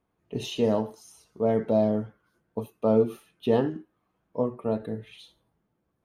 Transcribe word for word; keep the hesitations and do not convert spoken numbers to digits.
The shelves were bare of both jam or crackers.